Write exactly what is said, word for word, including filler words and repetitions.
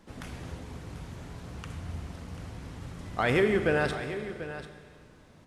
I hear you've been asked. I hear you've been asked.